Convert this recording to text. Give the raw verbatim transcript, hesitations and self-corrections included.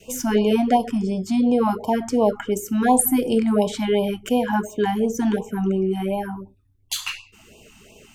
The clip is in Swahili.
walienda kijijini wakati wa Krismasi ili washerehekee hafla hizo na familia yao.